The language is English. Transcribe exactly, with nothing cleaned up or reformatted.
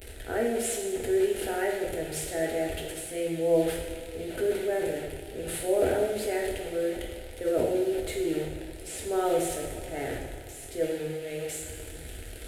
I have seen thirty-five of them start after the same wolf in good weather, and four hours afterward there were only two, the smallest of the pack, still in the race.